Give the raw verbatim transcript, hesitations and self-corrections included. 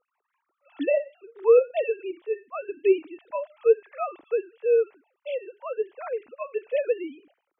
Let's work elevated on the basis of first come, first serve, and on the size of the family.